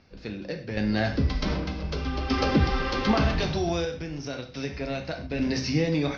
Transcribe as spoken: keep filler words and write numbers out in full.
الابن. معركة بنزرت ذكرى تأبى النسيان